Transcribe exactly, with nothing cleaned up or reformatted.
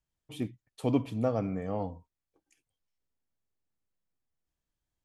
혹시 저도 빗나갔네요.